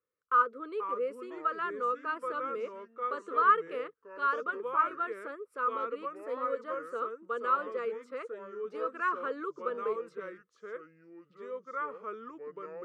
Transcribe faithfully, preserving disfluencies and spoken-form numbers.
आधुनिक रेसिंग वाला नौका सब में पतवार के कार्बन फाइबर सन सामग्रीक संयोजन सँ बनाओल जाइत छै जे ओकरा हल्लुक बनबैत छै।